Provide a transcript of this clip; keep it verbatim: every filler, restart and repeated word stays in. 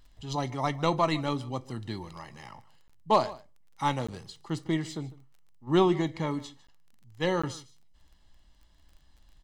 Just like like nobody knows what they're doing right now. But I know this. Chris Peterson, really good coach. There's